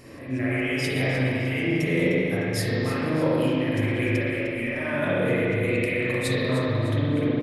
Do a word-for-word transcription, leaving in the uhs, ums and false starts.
La violencia es inherente al ser humano y la realidad, eh, el querer conservar un futuro